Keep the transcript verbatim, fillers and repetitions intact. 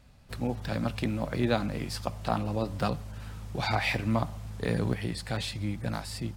moogtahay markii noocyadan ay isqabtaan labada dal waxa xirma wixii iskaashigii ganacsi